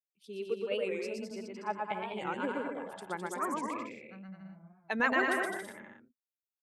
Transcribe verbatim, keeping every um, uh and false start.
he would wait until he didn't have any underwear left to run his laundry. And that worked for him.